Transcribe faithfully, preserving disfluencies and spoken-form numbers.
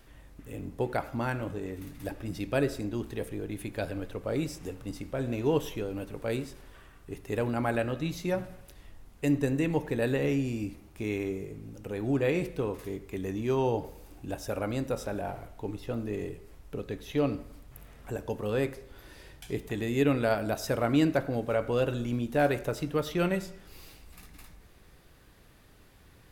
en pocas manos de las principales industrias frigoríficas de nuestro país, del principal negocio de nuestro país, este, era una mala noticia. Entendemos que la ley que regula esto, que, que le dio las herramientas a la Comisión de Protección, a la Coprodex, este, le dieron la, las herramientas como para poder limitar estas situaciones.